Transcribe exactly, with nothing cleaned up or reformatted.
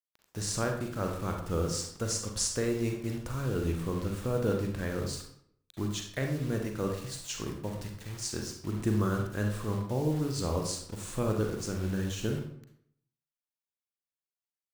The psychical factors thus abstaining entirely from the further details which any medical history of the cases would demand, and from all results of further examination,